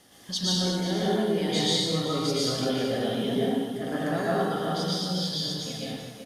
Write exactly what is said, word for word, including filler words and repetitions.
Es mantindrà la lineació de la història de l'illa que recau a les nostres